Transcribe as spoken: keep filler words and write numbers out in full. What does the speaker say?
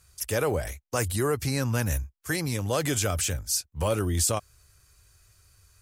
Getaway, like European linen, premium luggage options, buttery soft.